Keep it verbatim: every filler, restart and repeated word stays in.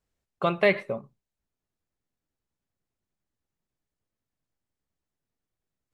Contexto.